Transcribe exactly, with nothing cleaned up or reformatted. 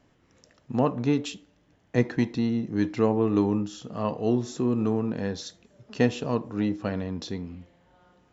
mortgage equity withdrawal loans are also known as cash out refinancing